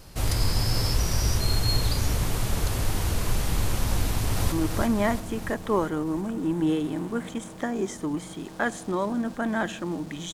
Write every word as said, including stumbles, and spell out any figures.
Мы понятия, которого мы имеем во Христа Иисусе, основаны по нашему убеждению